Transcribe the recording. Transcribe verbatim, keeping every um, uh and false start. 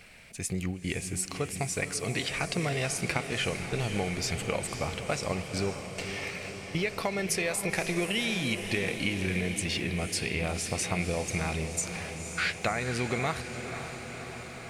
Es ist Juli, es ist kurz nach sechs und ich hatte meinen ersten Kaffee schon. Bin heute Morgen ein bisschen früh aufgewacht, weiß auch nicht wieso. Wir kommen zur ersten Kategorie. Der Esel nennt sich immer zuerst. Was haben wir auf Merlins Steine so gemacht?